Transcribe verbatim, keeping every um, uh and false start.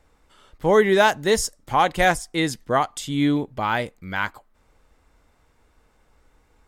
Before we do that, this podcast is brought to you by Mac.